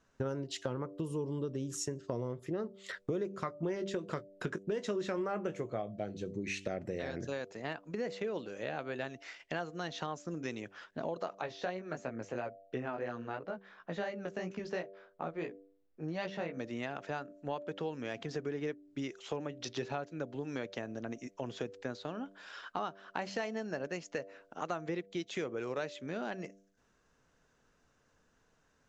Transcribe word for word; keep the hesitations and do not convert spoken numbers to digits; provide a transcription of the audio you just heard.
eldivenle çıkarmak da zorunda değilsin falan filan. Böyle kakmaya kakıtmaya çalışanlar da çok abi bence bu işlerde yani. Evet evet. Yani bir de şey oluyor ya, böyle hani en azından şansını deniyor. Yani orada aşağı inmesen mesela, beni arayanlarda aşağı inmesen kimse abi niye aşağı inmedin ya falan muhabbet olmuyor. Yani kimse böyle gelip bir sorma cesaretinde bulunmuyor kendine, hani onu söyledikten sonra. Ama aşağı inenlere de işte adam verip geçiyor, böyle uğraşmıyor. Hani